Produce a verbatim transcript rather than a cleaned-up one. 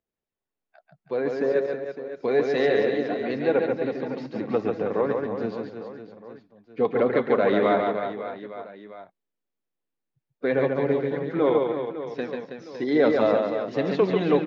Puede ser, puede ser, y también de repente no son muchas películas de terror, entonces yo creo que por ahí va. Pero, por ejemplo, se, sí, o sea, se me hizo bien loco